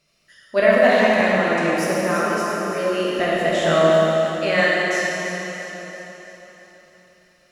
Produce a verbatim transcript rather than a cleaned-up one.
whatever the heck I wanna do, so that was really beneficial, and